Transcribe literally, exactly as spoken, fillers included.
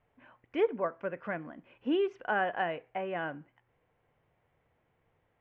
did work for the Kremlin. He's uh, a, a um,